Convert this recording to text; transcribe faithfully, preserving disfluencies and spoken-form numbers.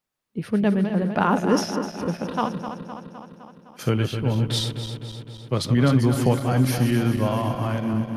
Die fundamentale Basis für Vertrauen. Völlig. Und was mir dann sofort einfiel, war ein